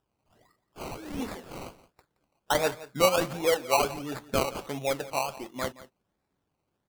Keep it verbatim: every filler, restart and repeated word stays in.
I have no idea why he was dumped from Wonder Pocket. My